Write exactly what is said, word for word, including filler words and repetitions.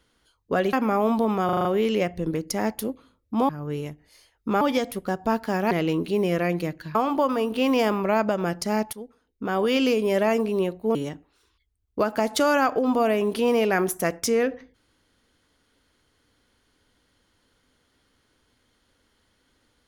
Walichora maumbo mawili ya pembe tatu, moja moja tukapaka rangi na lingine rangi ya kahawia. Maumbo mengine ya mraba matatu, mawili yenye rangi nyekundu. Wakachora umbo lingine la mstatili